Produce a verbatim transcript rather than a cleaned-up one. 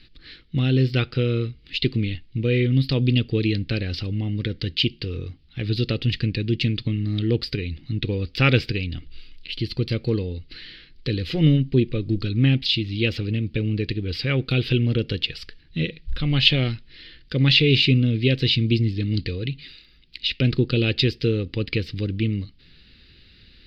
Mai ales dacă, știi cum e, băi, eu nu stau bine cu orientarea sau m-am rătăcit. Ai văzut atunci când te duci într-un loc străin, într-o țară străină. Știi, scoți acolo telefonul, pui pe Google Maps și zi, ia să vedem pe unde trebuie să iau, că altfel mă rătăcesc. E, cam așa, cam așa e și în viață și în business de multe ori. Și pentru că la acest podcast vorbim